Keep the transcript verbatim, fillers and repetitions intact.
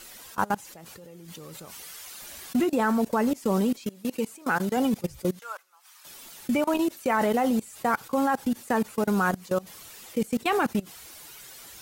all'aspetto religioso. Vediamo quali sono i cibi che si mangiano in questo giorno. Devo iniziare la lista con la pizza al formaggio, che si chiama pizza